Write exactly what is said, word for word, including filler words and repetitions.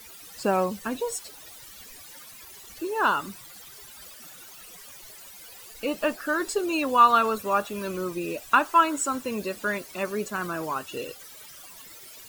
So I just, yeah. It occurred to me while I was watching the movie, I find something different every time I watch it.